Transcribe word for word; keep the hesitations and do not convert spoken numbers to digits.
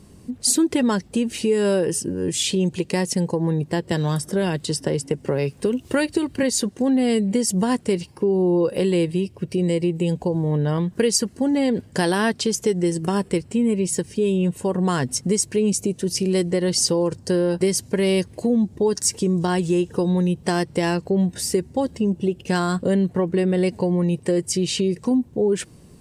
Suntem activi și implicați în comunitatea noastră, acesta este proiectul. Proiectul presupune dezbateri cu elevii, cu tinerii din comună, presupune ca la aceste dezbateri tinerii să fie informați despre instituțiile de resort, despre cum pot schimba ei comunitatea, cum se pot implica în problemele comunității și cum își